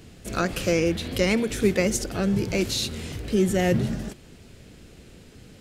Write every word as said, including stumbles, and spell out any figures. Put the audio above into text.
arcade game which we based on the H P Z